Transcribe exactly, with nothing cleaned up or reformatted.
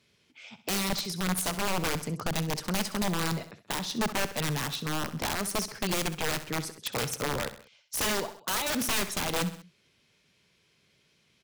And she's won several awards, including the twenty twenty-one Fashion Corp International Dallas's Creative Director's Choice Award. So I am so excited.